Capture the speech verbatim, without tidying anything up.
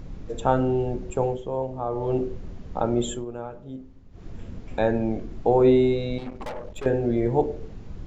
Chan Chong-song, Harun Aminurrashid, and Oei Tiong. We hope